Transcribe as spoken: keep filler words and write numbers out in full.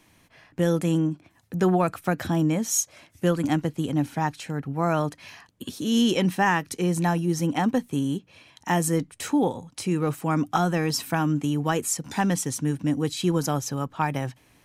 building the work for kindness, building empathy in a fractured world. He, in fact, is now using empathy as a tool to reform others from the white supremacist movement, which he was also a part of.